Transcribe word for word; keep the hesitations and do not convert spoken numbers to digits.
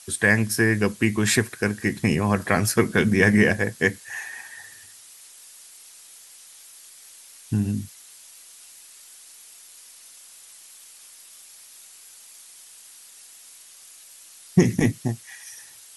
उस टैंक से गप्पी को शिफ्ट करके कहीं और ट्रांसफर कर दिया गया है। हम्म।